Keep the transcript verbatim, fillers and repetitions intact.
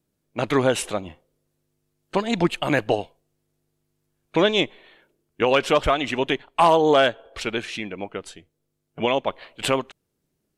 na druhé straně. To není buď a nebo. To není, jo, je třeba chránit životy, ale především demokracii. Nebo naopak, je třeba